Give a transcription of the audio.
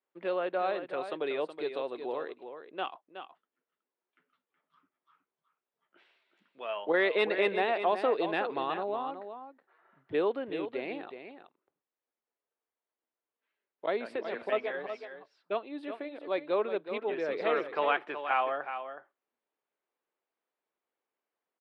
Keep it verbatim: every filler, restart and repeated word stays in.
until I die, until, until somebody until else somebody gets else all the gets glory. All the glory. No, no. Well, where in where in, in that in also that, in that also monologue, in that monologue, build a new build dam. A new dam. Why are you Don't sitting there plugging? Don't use your fingers. Like, go to like, the people and be like, hey, sort of collective power. power.